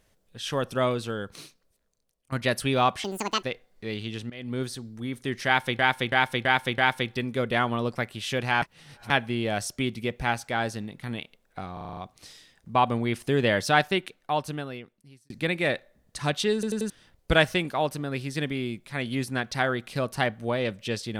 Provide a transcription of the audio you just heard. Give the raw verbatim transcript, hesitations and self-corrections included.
short throws or or jet sweep options. They, they, he just made moves to weave through traffic, traffic, traffic, traffic, traffic. Didn't go down when it looked like he should have. Had the uh, speed to get past guys and kind of uh, bob and weave through there. So I think ultimately he's going to get touches, but I think ultimately he's going to be kind of using that Tyreek Hill type way of just, you know,